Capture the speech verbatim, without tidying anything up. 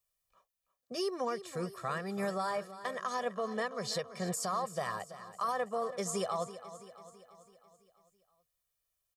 Need more true crime in your life? An Audible membership can solve that. Audible is the ultimate.